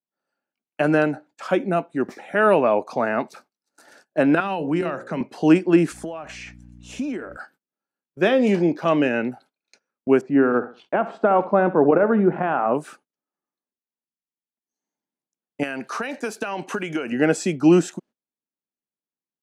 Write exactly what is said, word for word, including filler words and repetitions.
and then tighten up your parallel clamp. And now we are completely flush here. Then you can come in with your F-style clamp or whatever you have and crank this down pretty good. You're going to see glue squeeze.